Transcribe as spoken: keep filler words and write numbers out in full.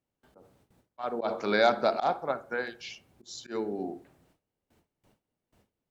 para o atleta através do seu